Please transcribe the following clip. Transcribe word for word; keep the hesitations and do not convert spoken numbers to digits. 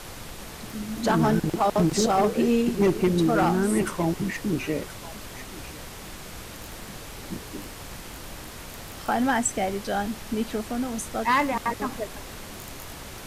جهان پادشاهی تو راست. خاموش میشه. خانم عسکری جان میکروفون استاد. بله